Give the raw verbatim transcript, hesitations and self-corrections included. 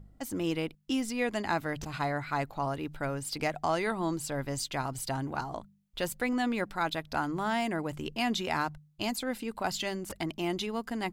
has made it easier than ever to hire high-quality pros to get all your home service jobs done well. Just bring them your project online or with the Angie app, answer a few questions, and Angie will connect